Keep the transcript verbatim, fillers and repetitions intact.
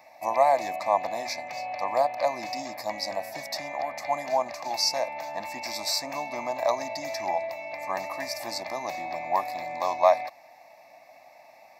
Variety of combinations. The wrapped L E D comes in a fifteen or twenty-one tool set and features a single lumen L E D tool for increased visibility when working in low light.